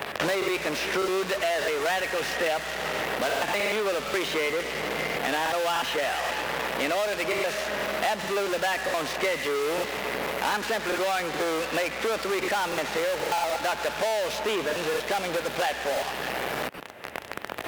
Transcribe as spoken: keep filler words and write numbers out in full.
may be construed as a radical step, but I think you will appreciate it, and I know I shall. In order to get us absolutely back on schedule, I'm simply going to make two or three comments here while Doctor Paul Stevens is coming to the platform.